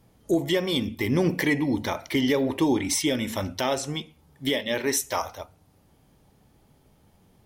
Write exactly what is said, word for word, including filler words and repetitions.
Ovviamente non creduta che gli autori siano i fantasmi, viene arrestata.